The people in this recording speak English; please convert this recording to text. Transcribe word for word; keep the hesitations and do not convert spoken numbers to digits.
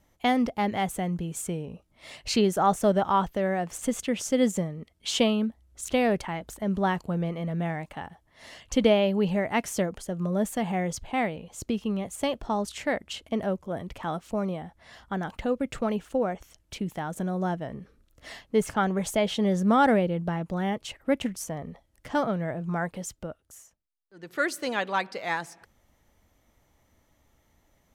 and M S N B C. She is also the author of Sister Citizen, Shame, Stereotypes, and Black Women in America. Today, we hear excerpts of Melissa Harris Perry speaking at Saint Paul's Church in Oakland, California, on October twenty-fourth, two thousand eleven. This conversation is moderated by Blanche Richardson, co-owner of Marcus Books. The first thing I'd like to ask